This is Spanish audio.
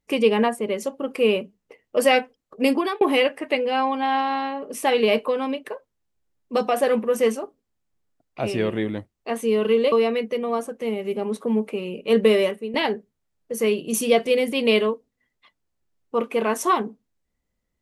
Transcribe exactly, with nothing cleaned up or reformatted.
que llegan a hacer eso porque, o sea, ninguna mujer que tenga una estabilidad económica va a pasar un proceso Ha sido que horrible. ha sido horrible. Obviamente no vas a tener, digamos, como que el bebé al final. O sea, y y si ya tienes dinero, ¿por qué razón?